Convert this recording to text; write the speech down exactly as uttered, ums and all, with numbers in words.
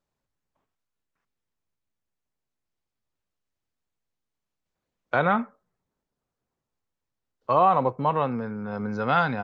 انا اه انا بتمرن من من زمان